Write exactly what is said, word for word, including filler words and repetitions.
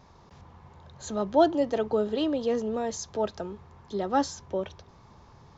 В свободное дорогое время я занимаюсь спортом. Для вас спорт.